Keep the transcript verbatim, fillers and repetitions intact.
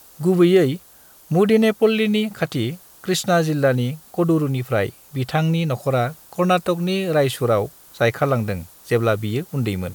गुबैयै मुदीनेपल्लीनि खाथि कृष्णा जिल्लानि कडुरुनिफ्राय बिथांनि नखरा कर्नाटकनि रायचूरआव जायखारलांदों जेब्ला बियो उन्दैमोन।